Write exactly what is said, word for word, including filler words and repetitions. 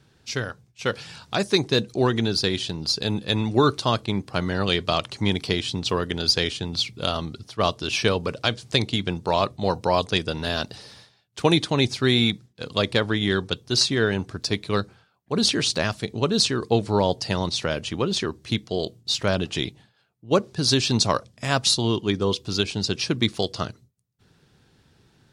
Sure, sure. I think that organizations, and, and we're talking primarily about communications organizations um, throughout the show, but I think even broad, more broadly than that. twenty twenty-three, like every year, but this year in particular, what is your staffing? What is your overall talent strategy? What is your people strategy? What positions are absolutely those positions that should be full-time?